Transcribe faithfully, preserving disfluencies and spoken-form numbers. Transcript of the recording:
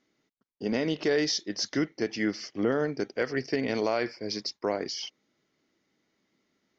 In any case, it's good that you've learned that everything in life has its price.